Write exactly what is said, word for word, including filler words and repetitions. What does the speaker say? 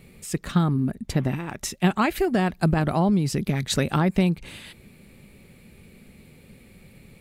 succumb to that. And I feel that about all music, actually. I think